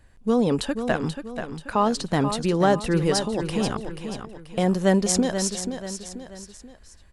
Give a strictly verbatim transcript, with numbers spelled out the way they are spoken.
William took them, caused them to be led through his whole camp, and then dismissed.